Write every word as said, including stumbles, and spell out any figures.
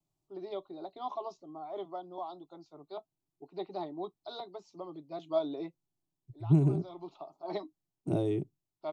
دي وكده. لكن هو خلاص لما عرف بقى ان هو عنده كانسر وكده وكده كده هيموت، قال لك بس بقى ما بدهاش بقى اللي ايه اللي عنده زي يربطها، فاهم؟ ايوه